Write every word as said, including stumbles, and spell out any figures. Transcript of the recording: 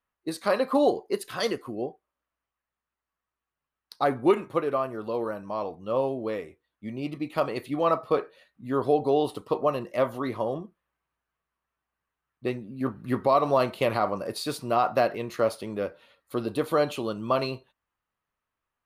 is kind of cool. It's kind of cool. I wouldn't put it on your lower end model. No way. You need to become, if you want to put, your whole goal is to put one in every home, then your your bottom line can't have one. It's just not that interesting to for the differential in money.